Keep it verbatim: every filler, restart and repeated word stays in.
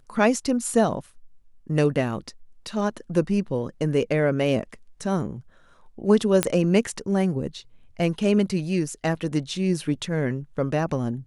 Christ himself, no doubt, taught the people in the Aramaic tongue, which was a mixed language and came into use after the Jews' return from Babylon.